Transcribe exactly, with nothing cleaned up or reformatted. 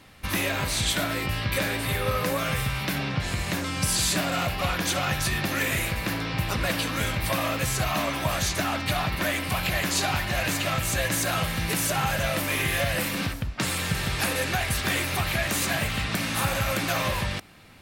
The ashtray gave you away. Shut up, I'm trying to breathe. I'm making room for this old washed out concrete fucking junk that has guns itself inside of me, eh? And it makes me fucking sick. I don't know